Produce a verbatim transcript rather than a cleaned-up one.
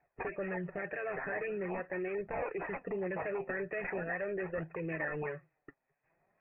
Se comenzó a trabajar inmediatamente y sus primeros habitantes llegaron desde el primer año.